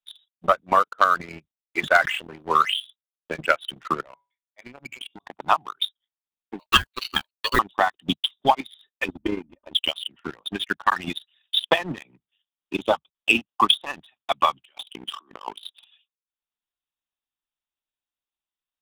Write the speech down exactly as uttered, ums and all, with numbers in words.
but Mark Carney is actually worse than Justin Trudeau. And let me just look at the numbers. He's on track to be twice as big as Justin Trudeau's. Mister Carney's spending is up eight percent above Justin Trudeau's.